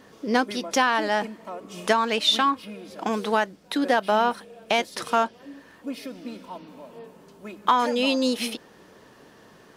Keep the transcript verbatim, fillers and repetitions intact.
un hôpital dans les champs, on doit tout d'abord être en unifié.